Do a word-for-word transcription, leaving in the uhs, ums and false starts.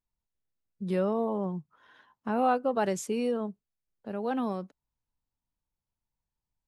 Yo hago algo parecido, pero bueno,